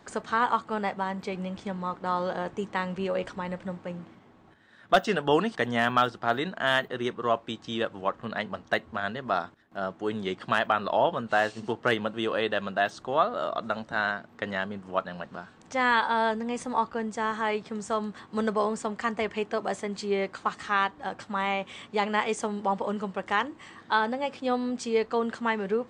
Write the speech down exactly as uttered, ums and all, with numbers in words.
สภาพออกก่อนในบ้านเจงนึงเขียมหมอกดอลตีตังวีโอเอขมายในพนมเปญบัดเจนโบนี่กัญญามาสุภาลินอาเรียบรอบปีจีแบบวอดคนไอ้บันเต็กมาเนี่ยบ่าปุ่นใหญ่ขมายบ้านล้อมันแต่สิ่งพวกปริมาณวีโอเอได้มันได้สกอร์ดังท่ากัญญามีวอดอย่างไรบ้าจ้าเอ่อในไงสมออกก่อนจะให้ชุมสมมณฑลสำคัญแต่เพย์เตอร์บัสันจีควักขาดขมายอย่างนั้นไอ้สมบองปอนกรมประกันเอ่อในไงขยมจีโกนขมายมารูป